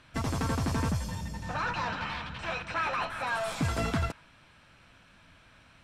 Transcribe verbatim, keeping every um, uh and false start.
Welcome to Twilight Zone.